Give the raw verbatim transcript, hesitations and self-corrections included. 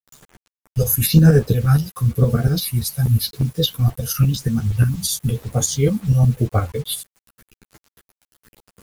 L'Oficina de Treball comprovarà si estan inscrites com a persones demandants d'ocupació no ocupades.